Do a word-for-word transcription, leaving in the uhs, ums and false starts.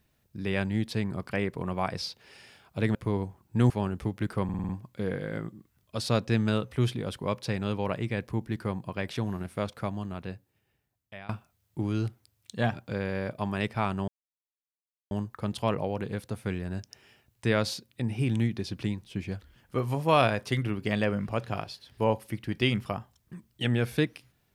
lære nye ting og greb undervejs. Og det kan man på nu foran et publikum. Øh, og så det med pludselig at skulle optage noget, hvor der ikke er et publikum, og reaktionerne først kommer, når det er ude. Ja. Øh, og man ikke har nogen, nogen kontrol over det efterfølgende. Det er også en helt ny disciplin, synes jeg. Hvorfor tænkte du, du gerne lave en podcast? Hvor fik du ideen fra? Jamen, jeg fik